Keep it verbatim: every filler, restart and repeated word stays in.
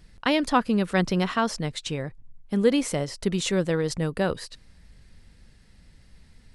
I am talking of renting a house next year, and Liddy says to be sure there is no ghost.